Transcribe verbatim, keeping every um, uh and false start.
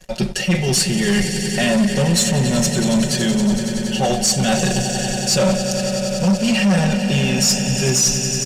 the tables here, and those formulas belong to Holt's method. So what we have is this